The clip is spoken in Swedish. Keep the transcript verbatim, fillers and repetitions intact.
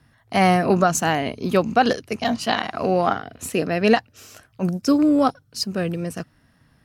Eh, och bara så här jobba lite kanske och se vad jag ville. Och då så började jag med så här